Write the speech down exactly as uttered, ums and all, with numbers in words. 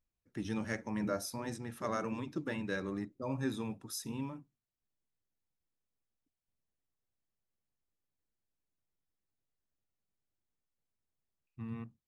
pedindo recomendações, me falaram muito bem dela. Eu li só um resumo por cima. Hum.